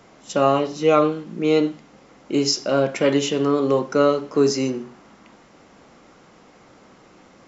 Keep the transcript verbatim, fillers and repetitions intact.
Jajangmyeon is a traditional local cuisine.